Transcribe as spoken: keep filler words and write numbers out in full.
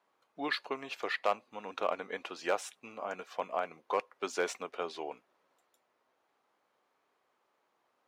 Ursprünglich verstand man unter einem Enthusiasten eine von einem Gott besessene Person.